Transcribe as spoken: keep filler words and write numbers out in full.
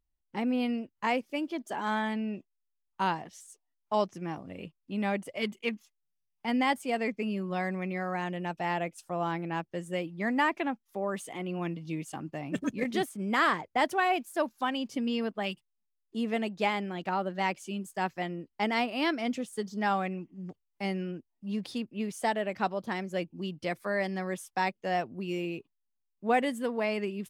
I mean, I think it's on us ultimately. You know, it's it's if, and that's the other thing you learn when you're around enough addicts for long enough is that you're not going to force anyone to do something. You're just not. That's why it's so funny to me with like, even again, like all the vaccine stuff. And, and I am interested to know, and, and you keep, you said it a couple times, like we differ in the respect that we, what is the way that you